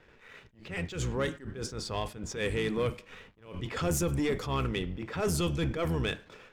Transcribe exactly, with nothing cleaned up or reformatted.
You can't just write your business off and say, hey, look, you know, because of the economy, because of the government,